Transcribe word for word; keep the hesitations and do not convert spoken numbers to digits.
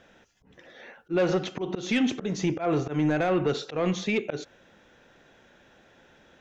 Les explotacions principals de mineral d'estronci es